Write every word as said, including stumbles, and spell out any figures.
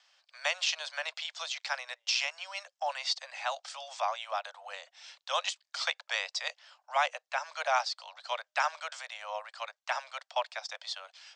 Mention as many people as you can in a genuine, honest and helpful value-added way. Don't just clickbait it. Write a damn good article, record a damn good video, or record a damn good podcast episode.